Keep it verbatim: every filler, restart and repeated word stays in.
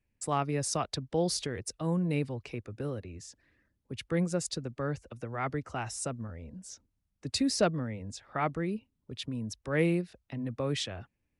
Yugoslavia sought to bolster its own naval capabilities, which brings us to the birth of the Hrabry-class submarines. The two submarines, Hrabry, which means brave, and Nebojša,